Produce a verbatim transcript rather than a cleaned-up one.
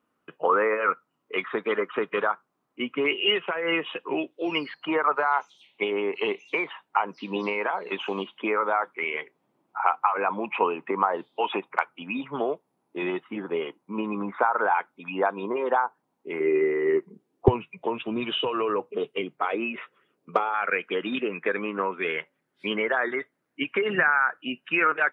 el poder, etcétera, etcétera, y que esa es una izquierda que eh, es antiminera, es una izquierda que a, habla mucho del tema del post-extractivismo, es decir, de minimizar la actividad minera, eh, cons consumir solo lo que el país va a requerir en términos de minerales, y que es la izquierda